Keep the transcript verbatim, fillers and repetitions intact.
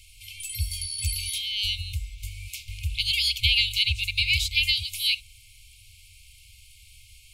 I literally can hang out with anybody. Maybe I should hang out with, like,